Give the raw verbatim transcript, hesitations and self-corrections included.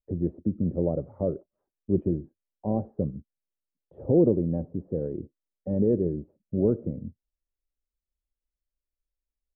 because you're speaking to a lot of hearts, which is awesome, totally necessary, and it is working.